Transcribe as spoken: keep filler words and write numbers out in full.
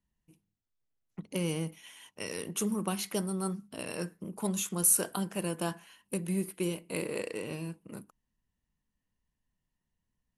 Eee, eee, Cumhurbaşkanı'nın, eee, konuşması Ankara'da, eee, büyük bir, eee,